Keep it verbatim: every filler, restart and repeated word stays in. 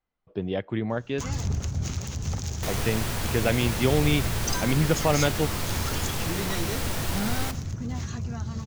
in the equity markets, I think, because I mean the only I mean he's a fundamental